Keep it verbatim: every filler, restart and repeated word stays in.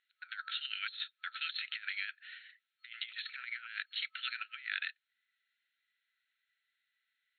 They're close. They're close to getting it. And you just kind of got to keep plugging away at it.